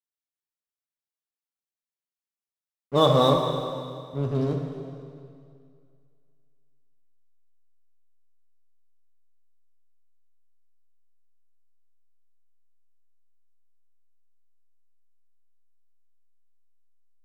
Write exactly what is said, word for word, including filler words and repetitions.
Aham. Uhum.